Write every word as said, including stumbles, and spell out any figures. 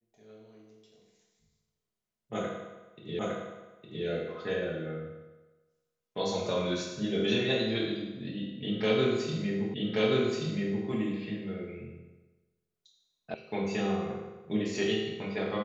C'était vraiment unique, hein. Ouais. Et, ouais. Et après, euh, je pense en termes de style, mais j'aime bien, il, il, il y a une période aussi, il met beaucoup, il y a une période aussi, il met beaucoup les films euh, qui contiennent, ou les séries qui contiennent pas